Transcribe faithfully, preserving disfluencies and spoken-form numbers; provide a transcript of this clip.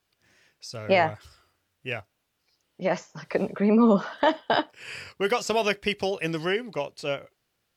So yeah, uh, yeah. Yes, I couldn't agree more. We've got some other people in the room. We've got uh,